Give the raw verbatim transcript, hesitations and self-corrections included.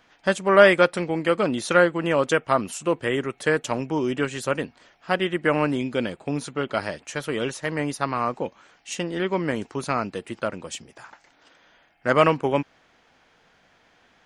헤즈볼라의 이 같은 공격은 이스라엘군이 어젯밤 수도 베이루트의 정부 의료시설인 하리리 병원 인근에 공습을 가해 최소 열세 명이 사망하고 오십칠 명이 부상한 데 뒤따른 것입니다. 레바논 보건